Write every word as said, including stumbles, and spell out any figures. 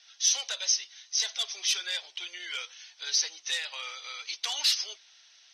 sont tabassés. Certains fonctionnaires en tenue euh, sanitaire euh, étanche font